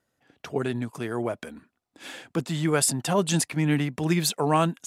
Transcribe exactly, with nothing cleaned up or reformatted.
toward a nuclear weapon. But the U S intelligence community believes Iran